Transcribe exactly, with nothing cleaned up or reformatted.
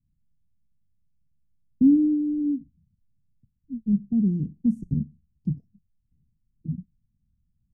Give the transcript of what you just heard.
うーん、やっぱり干すとか、